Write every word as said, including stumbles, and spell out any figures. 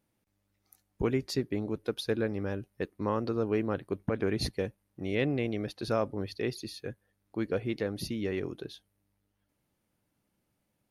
Politsei pingutab selle nimel, et maandada võimalikult palju riske nii enne inimeste saabumist Eestisse kui ka hiljem siia jõudes.